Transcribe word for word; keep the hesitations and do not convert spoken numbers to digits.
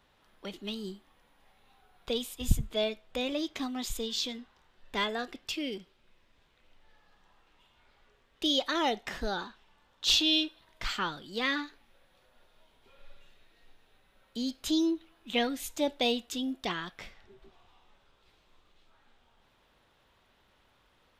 with me. This is their daily conversation, dialogue two. 第二课，吃烤鸭。Eating roast Beijing duck.